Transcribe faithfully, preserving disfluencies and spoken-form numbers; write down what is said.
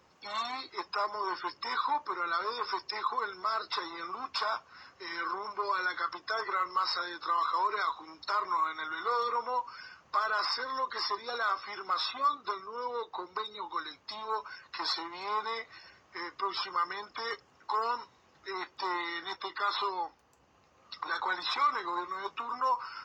y estamos de festejo, pero a la vez de festejo en marcha y en lucha eh, rumbo a la capital, gran masa de trabajadores, a juntarnos en el velódromo para hacer lo que sería la afirmación del nuevo convenio colectivo que se viene eh, próximamente con, este, en este caso, la coalición, el gobierno de turno,